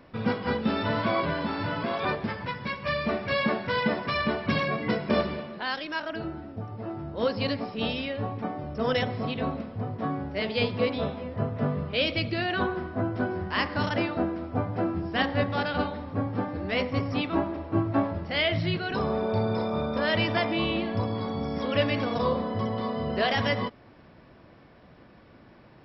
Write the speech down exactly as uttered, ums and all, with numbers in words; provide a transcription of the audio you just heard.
Harry Marlou, aux yeux de fille, ton air filou, ta vieille guenille et tes gueulons, accordéon, ça fait pas de rang, mais c'est si bon, t'es gigolo, te déshabille sous le métro de la bête.